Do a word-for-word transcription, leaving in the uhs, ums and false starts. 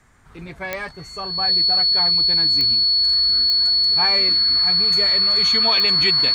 النفايات الصلبة اللي تركها المتنزهين. هاي الحقيقة انه اشي مؤلم جدا.